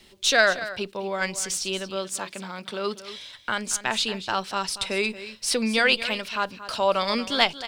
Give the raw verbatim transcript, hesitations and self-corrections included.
sure if people were unsustainable second-hand clothes, and especially in Belfast too. So Newry kind of hadn't caught on to it.